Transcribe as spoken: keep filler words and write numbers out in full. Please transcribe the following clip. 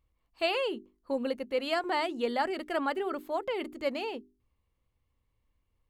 Hey, உங்களுக்கு தெரியாம எல்லாரும் இருக்கிற மாதிரி ஒரு போட்டோ எடுத்துட்டேனே.